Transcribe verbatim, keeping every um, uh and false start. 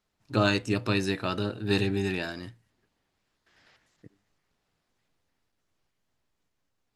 Gayet yapay zekada verebilir yani.